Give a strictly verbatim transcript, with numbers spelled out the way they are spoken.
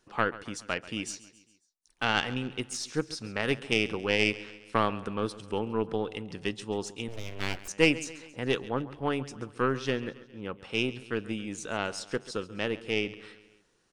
apart piece by piece. Uh, I mean, it strips Medicaid away from the most vulnerable individuals in the United States, and at one point, the version, you know, paid for these uh, strips of Medicaid